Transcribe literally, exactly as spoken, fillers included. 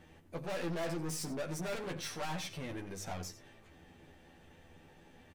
But imagine this, there's not even a trash can in this house.